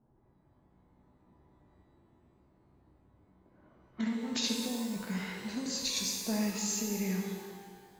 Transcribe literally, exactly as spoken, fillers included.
роман шиповника двадцать шестая серия.